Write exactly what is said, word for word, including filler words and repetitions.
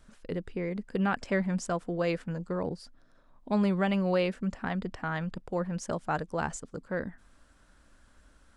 it appeared, could not tear himself away from the girls, only running away from time to time to pour himself out a glass of liqueur.